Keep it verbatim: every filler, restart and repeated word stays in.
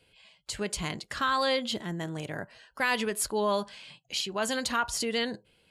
to attend college and then later graduate school. She wasn't a top student.